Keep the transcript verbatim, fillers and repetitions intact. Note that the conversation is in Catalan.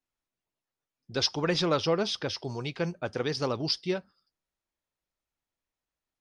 Descobreix aleshores que es comuniquen a través de la bústia.